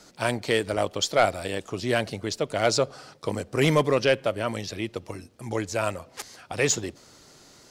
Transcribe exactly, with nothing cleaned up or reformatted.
anche dall'autostrada, e così anche in questo caso come primo progetto abbiamo inserito Bolzano. Adesso